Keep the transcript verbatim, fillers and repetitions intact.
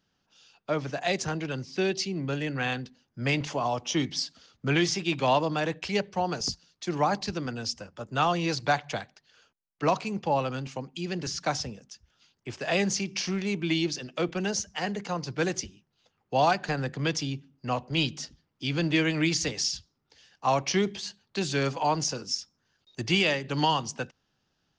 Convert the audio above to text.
over the eight hundred thirteen million rand meant for our troops. Malusi Gigaba made a clear promise to write to the minister, but now he has backtracked, blocking Parliament from even discussing it. If the A N C truly believes in openness and accountability, why can the committee not meet, even during recess? Our troops deserve answers. The D A demands that